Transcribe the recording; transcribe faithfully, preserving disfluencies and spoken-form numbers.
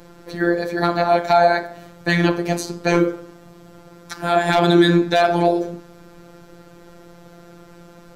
if you're if you're hunting out a kayak, banging up against the boat, uh, having them in that little